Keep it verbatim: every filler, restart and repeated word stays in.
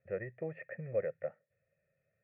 계절이 또 시큰거렸다.